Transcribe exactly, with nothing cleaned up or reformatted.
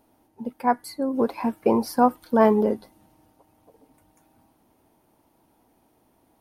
The capsule would have been soft-landed.